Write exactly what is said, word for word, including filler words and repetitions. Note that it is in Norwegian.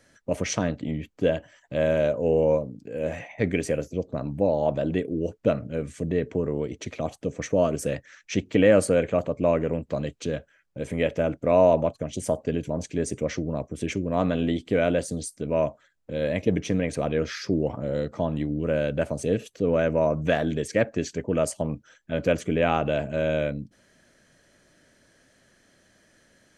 var for sent ute, eh, og eh, høyresiden til Tottenham var veldig åpen for det Porro ikke klarte å forsvare seg skikkelig, og så er det klart at laget rundt han ikke fungerte helt bra, ble kanskje satt i litt vanskelige situasjoner og posisjoner, men likevel, jeg synes det var eh, egentlig bekymringsverdig å se eh, hva han gjorde defensivt, og jeg var veldig skeptisk til hvordan han eventuelt skulle gjøre det. Eh,